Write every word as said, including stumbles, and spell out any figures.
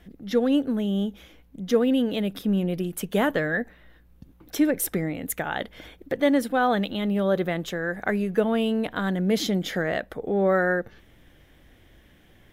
jointly joining in a community together to experience God. But then as well, an annual adventure. Are you going on a mission trip, or